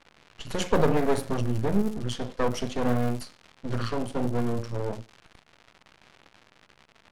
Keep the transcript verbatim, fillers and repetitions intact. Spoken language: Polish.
Czy coś podobnego jest możliwe? Wyszeptał, przecierając drżącą dłonią czoło.